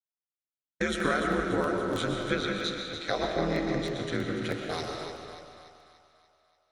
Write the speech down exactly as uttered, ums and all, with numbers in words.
His graduate work was in physics at the California Institute of Technology.